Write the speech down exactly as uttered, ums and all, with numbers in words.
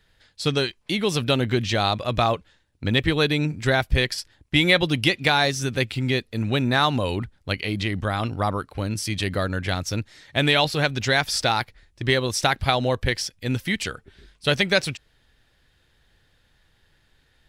So the Eagles have done a good job about manipulating draft picks, being able to get guys that they can get in win-now mode, like A J. Brown, Robert Quinn, C J. Gardner-Johnson, and they also have the draft stock to be able to stockpile more picks in the future. So I think that's what...